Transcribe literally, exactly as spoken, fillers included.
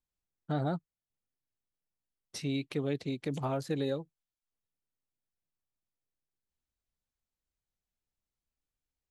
हाँ हाँ। ठीक है भाई, ठीक है, बाहर से ले आओ।